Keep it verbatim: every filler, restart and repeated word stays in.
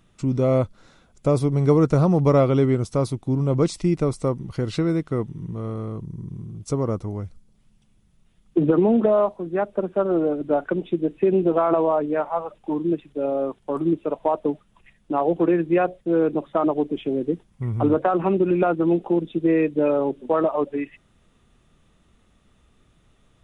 شو دا تاسو منګور ته هم براغلې وینو تاسو کورونه بچتي تاسو ته خیر شوه دې ک صبرات وای زمونږه خو زیات تر سره دا کوم چې د سیند غاړه وا یا هغه کورونه چې د خړونی سره خواته ناغو ډیر زیات نقصان غوته شوی دی البته الحمدلله زمون کور چې د خړ او د